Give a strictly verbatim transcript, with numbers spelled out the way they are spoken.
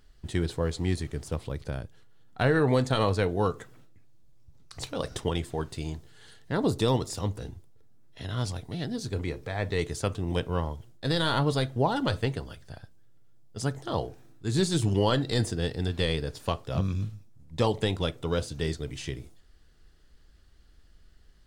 to as far as music and stuff like that. I remember one time I was at work. It's probably like twenty fourteen, and I was dealing with something, and I was like, man, this is going to be a bad day because something went wrong. And then I, I was like, why am I thinking like that? It's like, no, there's just this one incident in the day that's fucked up. Mm-hmm. Don't think like the rest of the day is going to be shitty.